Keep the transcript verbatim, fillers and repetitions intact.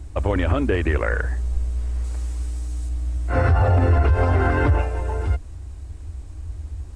California Hyundai dealer.